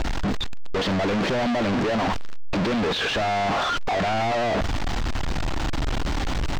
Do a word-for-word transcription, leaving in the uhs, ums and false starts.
pues en Valencia van valenciano, ¿entiendes? O sea, habrá